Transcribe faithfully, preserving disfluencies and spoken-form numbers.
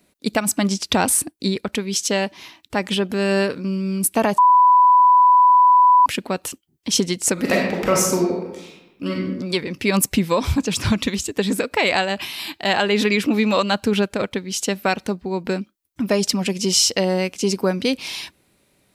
i tam spędzić czas. I oczywiście tak, żeby mm, starać się na przykład siedzieć sobie tak po prostu, nie wiem, pijąc piwo, chociaż to oczywiście też jest okej, ale, ale jeżeli już mówimy o naturze, to oczywiście warto byłoby wejść może gdzieś, gdzieś głębiej.